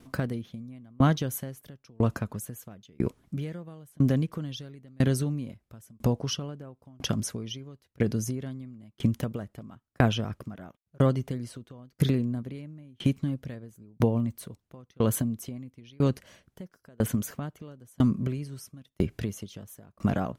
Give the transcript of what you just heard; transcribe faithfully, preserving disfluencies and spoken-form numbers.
Kada ih je njena mlađa sestra čula kako se svađaju, vjerovala sam da niko ne želi da me razumije, pa sam pokušala da okončam svoj život predoziranjem nekim tabletama, kaže Akmaral. Roditelji su to otkrili na vrijeme i hitno je prevezli u bolnicu. Počela sam cijeniti život tek kada sam shvatila da sam blizu smrti, prisjeća se Akmaral.